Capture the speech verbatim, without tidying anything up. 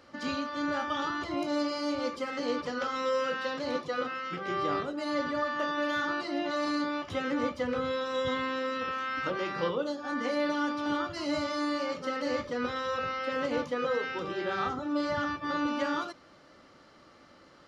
जीत न पावे चले चलो चले चलो मिट जावे जो टकरावे चले चलो भले घोर अंधेरा छावे चले चलो चले चलो कोई राह में आ हम जावे।